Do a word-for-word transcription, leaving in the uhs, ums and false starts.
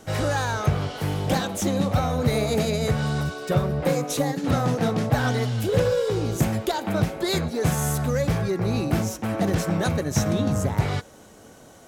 Crown, got to own it. Don't bitch and moan about it, please. God forbid you scrape your knees, and it's nothing to sneeze at.